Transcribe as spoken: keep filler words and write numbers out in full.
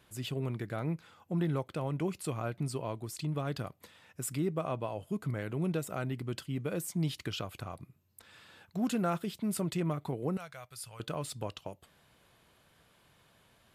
Sicherungen gegangen, um den Lockdown durchzuhalten, so Augustin weiter. Es gebe aber auch Rückmeldungen, dass einige Betriebe es nicht geschafft haben. Gute Nachrichten zum Thema Corona gab es heute aus Bottrop.